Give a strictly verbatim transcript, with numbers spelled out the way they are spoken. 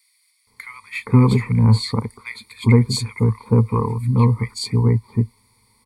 Coalition airstrikes later destroyed several North Kuwaiti